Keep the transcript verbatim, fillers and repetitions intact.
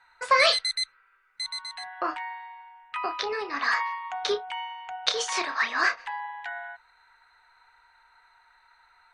お、起きないなら、キ、キスするわよ。